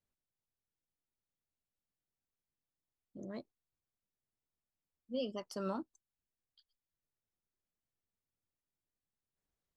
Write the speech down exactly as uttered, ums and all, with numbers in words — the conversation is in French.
Oui, oui, exactement.